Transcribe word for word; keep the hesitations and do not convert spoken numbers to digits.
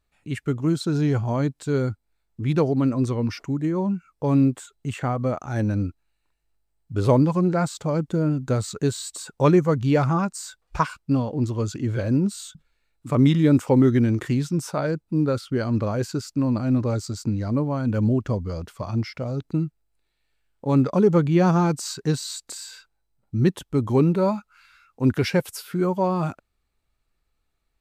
Ich begrüße Sie heute wiederum in unserem Studio und ich habe einen besonderen Gast heute. Das ist Oliver Gierhartz, Partner unseres Events Familienvermögen in Krisenzeiten, das wir am dreißigsten und einunddreißigsten Januar in der Motorworld veranstalten. Und Oliver Gierhartz ist Mitbegründer und Geschäftsführer